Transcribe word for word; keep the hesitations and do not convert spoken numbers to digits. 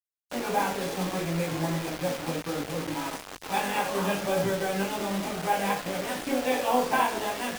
thing about this company can make money just for the first one. Right after just for the burger, and another one comes right after it. That's two days the whole time of that. That's